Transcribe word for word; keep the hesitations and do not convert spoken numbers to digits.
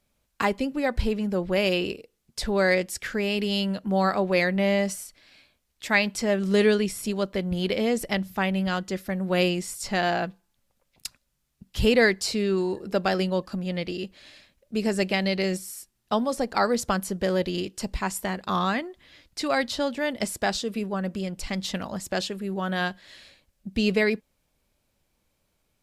I think we are paving the way towards creating more awareness, trying to literally see what the need is and finding out different ways to cater to the bilingual community. Because again, it is almost like our responsibility to pass that on to our children, especially if we want to be intentional, especially if we want to be very